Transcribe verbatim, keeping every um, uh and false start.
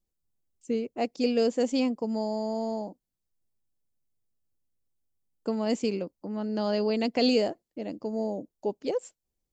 Sí, aquí los hacían como, ¿cómo decirlo? Como no de buena calidad, eran como copias.